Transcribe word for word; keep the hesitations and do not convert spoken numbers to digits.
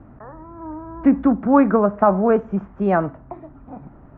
Ты тупой голосовой ассистент.